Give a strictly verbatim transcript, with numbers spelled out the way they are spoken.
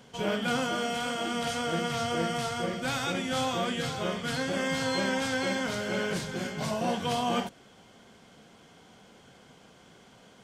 دریای غمه